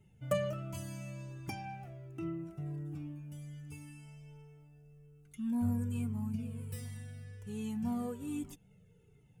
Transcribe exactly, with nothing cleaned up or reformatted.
某年某月的某一天。